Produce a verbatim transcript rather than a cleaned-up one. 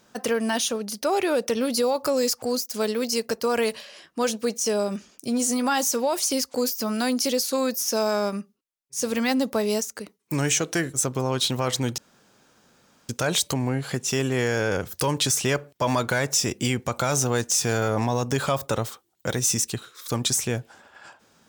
Нашу аудиторию — это люди около искусства, люди, которые, может быть, и не занимаются вовсе искусством, но интересуются современной повесткой. Но еще ты забыла очень важную деталь, что мы хотели в том числе помогать и показывать молодых авторов российских в том числе.